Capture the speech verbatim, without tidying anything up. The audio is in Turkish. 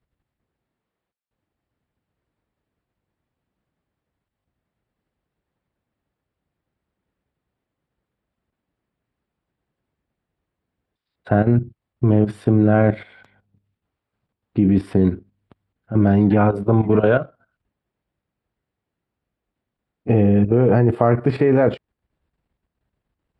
Sen mevsimler gibisin. Hemen yazdım buraya. Ee, böyle hani farklı şeyler.